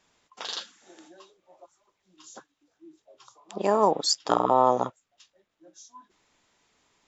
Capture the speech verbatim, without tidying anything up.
я устала